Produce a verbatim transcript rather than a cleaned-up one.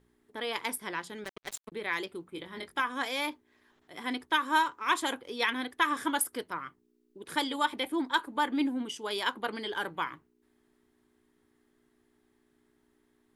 طريقة أسهل عشان ما تبقاش كبيرة عليكِ وكده، هنقطعها إيه، هنقطعها عشر ق يعني هنقطعها خمس قطع، وتخلّي واحدة فيهم أكبر منهم شوية، أكبر من الأربعة.